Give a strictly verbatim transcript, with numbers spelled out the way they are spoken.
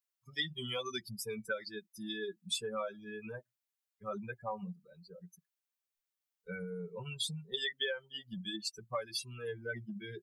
değil, dünyada da kimsenin tercih ettiği bir şey haline halinde kalmadı bence artık. Ee, onun için Airbnb gibi, işte paylaşımlı evler gibi